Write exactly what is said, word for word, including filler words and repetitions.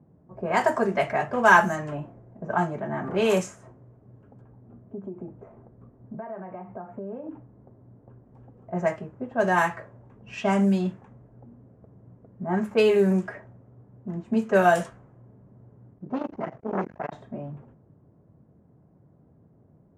Oké, okay, hát akkor ide kell tovább menni. Ez annyira nem vész. Kicsit itt beremegett a fény. Ezek itt micsodák. Semmi. Nem félünk. Nincs mitől. Díszlet festmény.